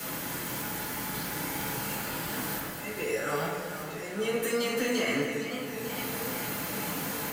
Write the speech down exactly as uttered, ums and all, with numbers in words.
È vero, niente, niente, niente.